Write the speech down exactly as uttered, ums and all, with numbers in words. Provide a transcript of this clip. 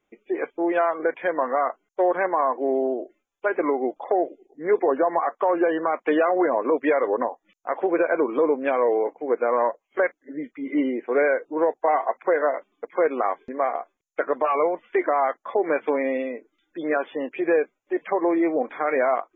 စစ်အစိုးရလက်ထက်မှာကတော်ထဲမှာဟိုတိုက်တလို့ကိုခုတ်မြို့ပေါ်ရောက်မှအကောက်ရိုက်မှတရားဝင်အောင်လုပ်ပြရတယ်ပေါ့နော်အခုကတည်းကအဲ့လိုလုပ်လို့မရတော့အခုကကျတော့ Flat ဗီ ပီ အေ ဆိုတဲ့ဥရောပအဖွဲ့ကအဖွဲ့လာဒီမှာတကဘာလုံးတစ်ကခုတ်မယ်ဆိုရင်ပညာရှင်ဖြစ်တဲ့တစ်ထုတ်လို့ရေးဝန်ထားတွေက